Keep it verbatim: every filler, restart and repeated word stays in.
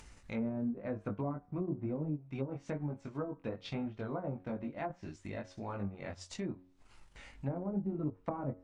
And as the block moved, the only, the only segments of rope that change their length are the S's, the S one and the S two. Now I want to do a little thought